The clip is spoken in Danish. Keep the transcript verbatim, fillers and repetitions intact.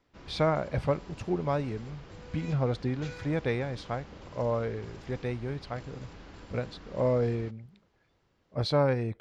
så er folk utrolig meget hjemme. Bilen holder stille flere dage i træk, og øh, flere dage i træk hedder det på dansk. Og, øh, og så øh,